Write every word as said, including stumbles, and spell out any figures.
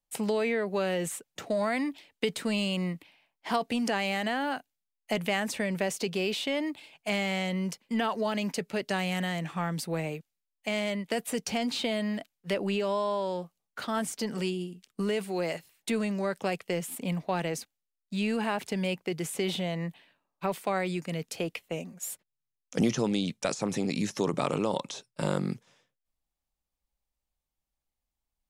lawyer was torn between helping Diana advance her investigation and not wanting to put Diana in harm's way. And that's a tension that we all constantly live with doing work like this in Juarez. You have to make the decision, how far are you going to take things? And you told me that's something that you've thought about a lot. Um,